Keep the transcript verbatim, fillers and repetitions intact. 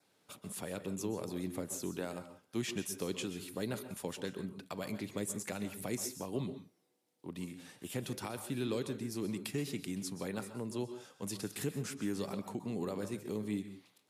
feiert und so, also jedenfalls so der Durchschnittsdeutsche sich Weihnachten vorstellt und aber eigentlich meistens gar nicht weiß, warum. So die, ich kenne total viele Leute, die so in die Kirche gehen zu Weihnachten und so und sich das Krippenspiel so angucken oder weiß ich, irgendwie